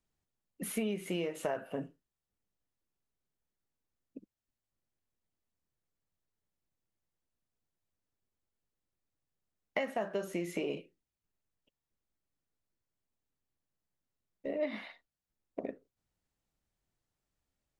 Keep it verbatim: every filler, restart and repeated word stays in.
Sí, sí, exacto. Exacto, sí, sí. Eh,